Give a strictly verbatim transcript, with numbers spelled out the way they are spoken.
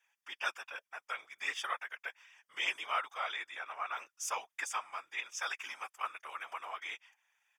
පිටතට නැත්නම් විදේශ රටකට මේ නිවාඩු කාලයේදී යනවා නම් සෞඛ්‍ය සම්බන්ධයෙන් සැලකිලිමත් වන්නට ඕනේ මොන වගේ